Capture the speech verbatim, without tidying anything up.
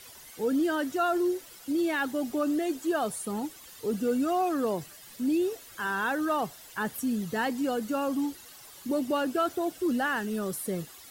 Òní ọjọ́rú ní agogo méjì ọ̀sán òjò yóò rọ̀ ní àárọ̀ àti ìdájí ọjọ́rú. Gbogbo ọjọ́ tó kù láàrin ọ̀sẹ̀